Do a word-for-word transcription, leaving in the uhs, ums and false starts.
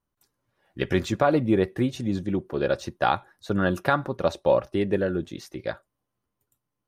Le principali direttrici di sviluppo della città sono nel campo trasporti e della logistica.